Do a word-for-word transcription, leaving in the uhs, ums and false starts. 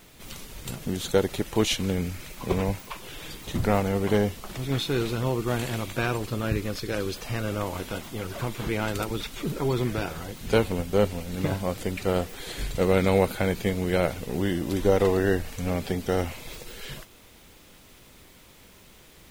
We just got to keep pushing and, you know, keep grinding every day. I was going to say, there's a hell of a grind and a battle tonight against a guy who was ten and oh. I thought, you know, to come from behind, that, was, that wasn't bad, right? Definitely, definitely. You know, yeah. I think uh, everybody know what kind of thing we got, we, we got over here. You know, I think... Uh,